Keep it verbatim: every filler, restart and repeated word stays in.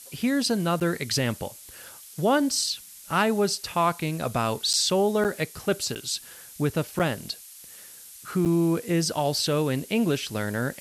Here's another example. Once I was talking about solar eclipses with a friend who is also an English learner